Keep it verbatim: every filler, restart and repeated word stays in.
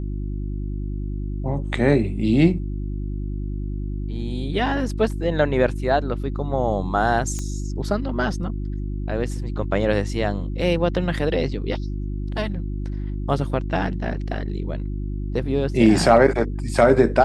Ok, y Y ya después en la universidad lo fui como más, usando más, ¿no? A veces mis compañeros decían, hey, voy a traer un ajedrez. Yo, ya, tráelo. Vamos a jugar tal, tal, tal. Y bueno, yo decía, y "Ah, sabes, y sabes de